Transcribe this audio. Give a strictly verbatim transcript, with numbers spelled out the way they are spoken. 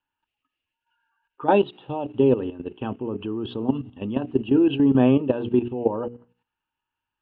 Christ taught daily in the temple of Jerusalem, and yet the Jews remained as before,